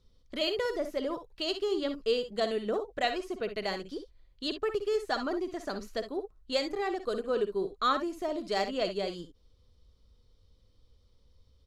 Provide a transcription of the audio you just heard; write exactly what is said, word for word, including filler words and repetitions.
రెండో దశలో కెకెఎంఎ గనుల్లో ప్రవేశపెట్టడానికి ఇప్పటికే సంబంధిత సంస్థకు యంత్రాల కొనుగోలుకు ఆదేశాలు జారీ అయ్యాయి.